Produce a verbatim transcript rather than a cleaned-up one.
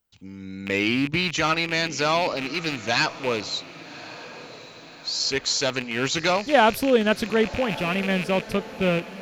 maybe Johnny Manziel, and even that was six, seven years ago. Yeah, absolutely, and that's a great point. Johnny Manziel took the